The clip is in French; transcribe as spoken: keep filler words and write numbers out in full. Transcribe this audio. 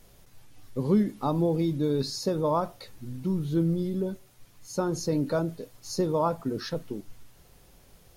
Rue Amaury de Séverac, douze mille cent cinquante Sévérac-le-Château